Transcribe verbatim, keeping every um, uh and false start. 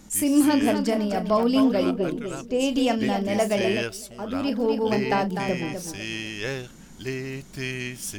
ಸಿಂಹಗರ್ಜನೆಯ ಬೌಲಿಂಗ್ಗಳಿಗೆ ಸ್ಟೇಡಿಯಂನ ನೆಲಗಳೇ ಅದುರಿ ಹೋಗುವಂತಾಗಿದ್ದವು.